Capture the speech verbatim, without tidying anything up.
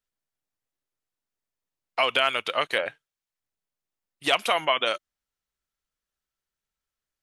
Oh, Dino. Okay. Yeah, I'm talking about the